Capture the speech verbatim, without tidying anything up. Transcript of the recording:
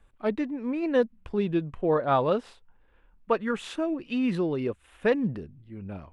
I didn't mean it," pleaded poor Alice. "But you're so easily offended, you know."